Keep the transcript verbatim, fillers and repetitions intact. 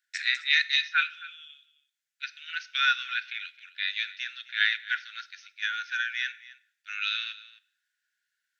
Es, es algo, es como una espada de doble filo, porque yo entiendo que hay personas que sí quieren hacer el bien, pero